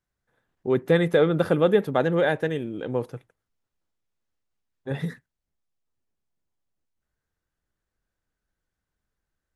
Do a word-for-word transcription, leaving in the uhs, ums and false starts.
والتاني تقريبا دخل فاديانت وبعدين وقع تاني الامورتال.